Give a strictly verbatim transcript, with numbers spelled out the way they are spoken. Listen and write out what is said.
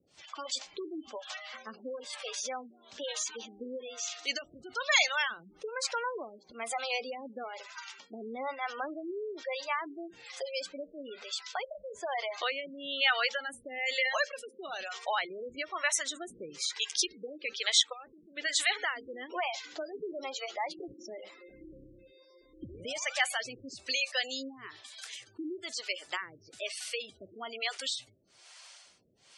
Fala de tudo um pouco. Arroz, feijão, peixe, verduras. E do fruto também, não é? Tem umas que eu não gosto, mas a maioria eu adoro. Banana, manga, hum, goiaba, são as minhas preferidas. Oi, professora. Oi, Aninha. Oi, dona Célia. Oi, professora. Olha, eu ouvi a conversa de vocês. E que bom que aqui na escola tem comida de verdade, né? Ué, toda comida é de verdade, professora? Deixa que essa gente explica, Aninha. Comida de verdade é feita com alimentos